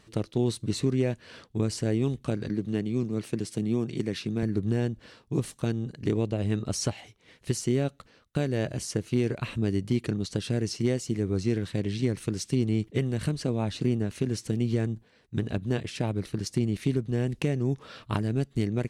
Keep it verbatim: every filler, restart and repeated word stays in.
طرطوس بسوريا، وسينقل اللبنانيون والفلسطينيون إلى شمال لبنان وفقا لوضعهم الصحي. في السياق قال السفير أحمد الديك المستشار السياسي لوزير الخارجية الفلسطيني إن خمسة وعشرين فلسطينيا من أبناء الشعب الفلسطيني في لبنان كانوا على متن المركب